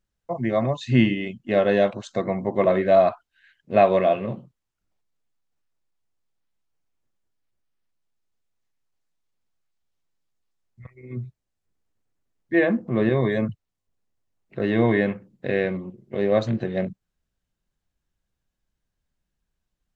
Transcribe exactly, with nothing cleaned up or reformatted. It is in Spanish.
digamos, y, y ahora ya pues toca un poco la vida laboral, ¿no? Mm, Bien, lo llevo bien, lo llevo bien, eh, lo llevo bastante bien.